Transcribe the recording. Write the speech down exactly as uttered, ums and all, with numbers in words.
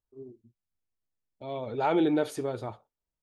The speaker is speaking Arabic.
اه، العامل النفسي بقى صح.